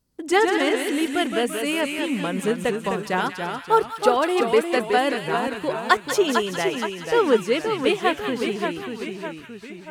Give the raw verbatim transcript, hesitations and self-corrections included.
جب میں سلیپر بس سے اپنی منزل تک پہنچا اور چوڑے بستر پر رات کو اچھی نیند آئی تو مجھے بے حد خوشی ہوئی۔